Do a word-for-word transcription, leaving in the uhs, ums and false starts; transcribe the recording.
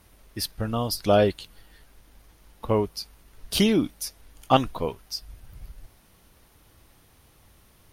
is pronounced like, quote, "cute", unquote.